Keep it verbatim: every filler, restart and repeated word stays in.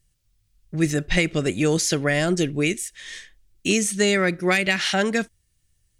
with the people that you're surrounded with? Is there a greater hunger